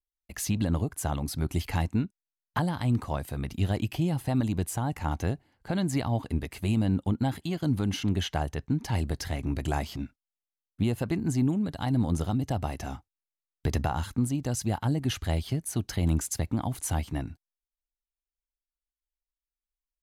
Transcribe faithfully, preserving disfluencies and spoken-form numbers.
flexiblen Rückzahlungsmöglichkeiten. Alle Einkäufe mit Ihrer IKEA Family Bezahlkarte können Sie auch in bequemen und nach Ihren Wünschen gestalteten Teilbeträgen begleichen. Wir verbinden Sie nun mit einem unserer Mitarbeiter. Bitte beachten Sie, dass wir alle Gespräche zu Trainingszwecken aufzeichnen.